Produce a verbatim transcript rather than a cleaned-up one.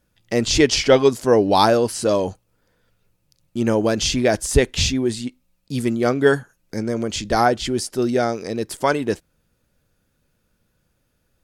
and she had struggled for a while. So, you know, when she got sick, she was even younger. And then when she died, she was still young. And it's funny to